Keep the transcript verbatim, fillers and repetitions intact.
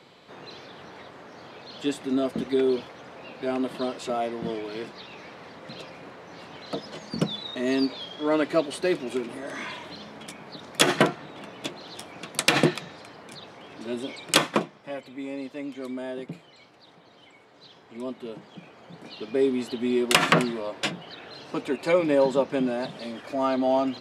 just enough to go down the front side a little ways. And run a couple staples in here. Doesn't have to be anything dramatic. You want the, the babies to be able to uh, put their toenails up in that and climb on